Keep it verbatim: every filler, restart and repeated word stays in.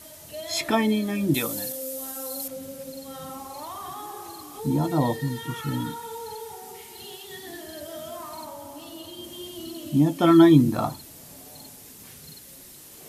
視界にいないんだよね。嫌だわ、ほんとそういうの。見当たらないんだ。